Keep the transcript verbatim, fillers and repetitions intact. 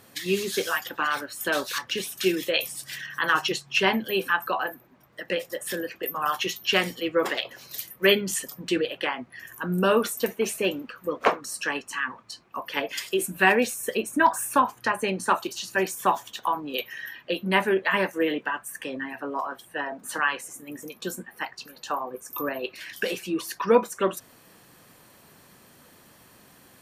use it like a bar of soap. I just do this, and I'll just gently, if I've got a, a bit that's a little bit more, I'll just gently rub it, rinse and do it again, and most of this ink will come straight out. Okay, it's very, it's not soft as in soft, it's just very soft on you. It never, I have really bad skin, I have a lot of um, psoriasis and things, and it doesn't affect me at all. It's great. But if you scrub, scrub,